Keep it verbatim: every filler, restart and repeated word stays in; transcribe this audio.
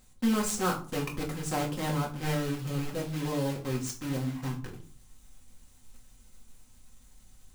You must not think because I cannot marry him that you will always be unhappy.